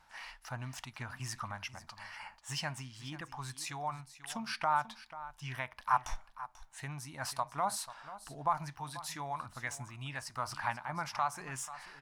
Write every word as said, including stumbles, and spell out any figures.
vernünftige Risikomanagement. Sichern Sie jede Position zum Start direkt ab. Finden Sie Ihr Stop-Loss, beobachten Sie Position und vergessen Sie nie, dass die Börse keine Einbahnstraße ist.